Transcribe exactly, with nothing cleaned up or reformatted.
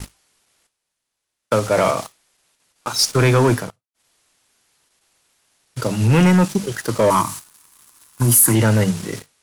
使うから、足トレが多いから。なんか胸の筋肉とかは、一切いらないんで、